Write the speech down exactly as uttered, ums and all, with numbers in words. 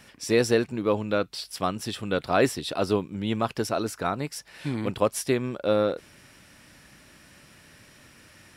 sehr selten über hundertzwanzig, hundertdreißig. Also mir macht das alles gar nichts. Hm. Und trotzdem äh,